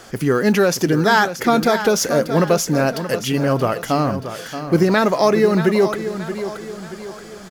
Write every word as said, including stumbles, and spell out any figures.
If you are interested in that, contact us at oneofusnet at gmail dot com. With the amount of audio and video